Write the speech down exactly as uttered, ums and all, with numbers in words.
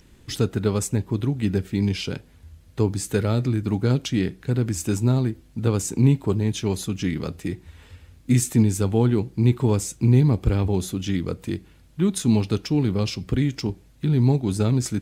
Možete da vas neko drugi definiše. To biste radili drugačije kada biste znali da vas niko neće osuđivati. Istini za volju, niko vas nema pravo osuđivati. Ljudi su možda čuli vašu priču ili mogu zamisliti